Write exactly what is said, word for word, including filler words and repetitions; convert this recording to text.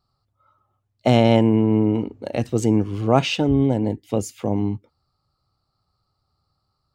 and it was in Russian, and it was from